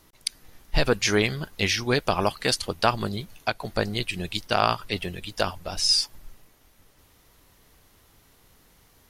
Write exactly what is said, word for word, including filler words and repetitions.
Have a Dream est joué par l'orchestre d'harmonie accompagné d'une guitare et d'une guitare basse.